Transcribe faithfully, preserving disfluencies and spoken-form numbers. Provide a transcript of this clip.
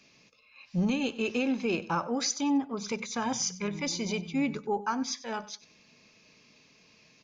Née et élevée à Austin au Texas, elle fait ses études au Amherst College.